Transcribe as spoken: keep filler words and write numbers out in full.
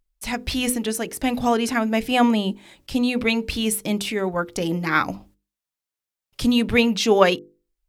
to have peace and just like spend quality time with my family. Can you bring peace into your workday now? Can you bring joy